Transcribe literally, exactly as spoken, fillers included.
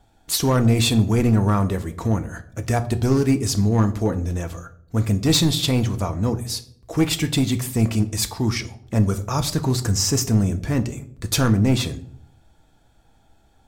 To our nation waiting around every corner, adaptability is more important than ever. When conditions change without notice, quick strategic thinking is crucial, and with obstacles consistently impending, determination